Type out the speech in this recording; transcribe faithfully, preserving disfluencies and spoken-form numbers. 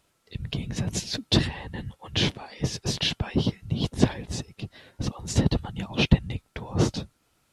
Im Gegensatz zu Tränen und Schweiß ist Speichel nicht salzig, sonst hätte man ja auch ständig Durst.